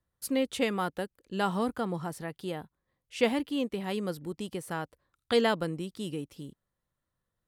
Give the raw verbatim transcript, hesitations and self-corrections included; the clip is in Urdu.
اس نے چھ ماہ تک لاہور کا محاصرہ کیا شہر کی انتہائی مضبوطی کے ساتھ قلعہ بندی کی گئی تھی ۔